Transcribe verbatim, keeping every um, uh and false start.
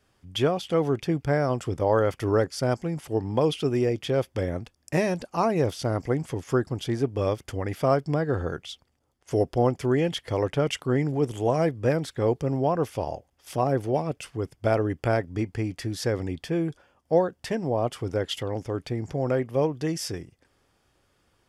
just over two pounds with R F direct sampling for most of the H F band, and I F sampling for frequencies above twenty-five megahertz. four point three inch color touchscreen with live band scope and waterfall, five watts with battery pack B P two seventy-two, or ten watts with external thirteen point eight volt D C.